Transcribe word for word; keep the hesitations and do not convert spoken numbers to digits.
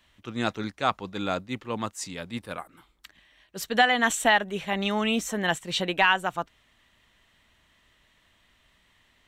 sottolineato il capo della diplomazia di Teheran. L'ospedale Nasser di Khan Yunis, nella striscia di Gaza, ha fatto